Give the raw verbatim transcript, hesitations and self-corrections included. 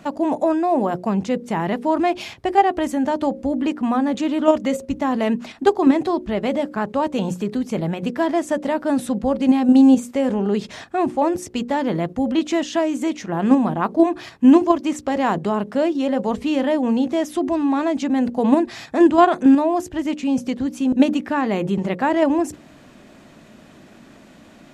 Acum o nouă concepție a reformei pe care a prezentat-o public managerilor de spitale. Documentul prevede ca toate instituțiile medicale să treacă în subordinea ministerului. În fond, spitalele publice, șaizeci la număr acum, nu vor dispărea, doar că ele vor fi reunite sub un management comun în doar nouăsprezece instituții medicale, dintre care unsprezece